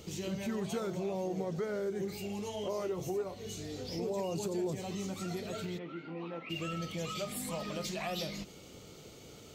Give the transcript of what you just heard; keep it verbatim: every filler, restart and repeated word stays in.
الكيوتات اللهم بارك. اه يا خويا ما شاء الله. راه ديما كندير اثمنه جد هنا كيبان لي ما كاينش لا في السوق لا في العالم.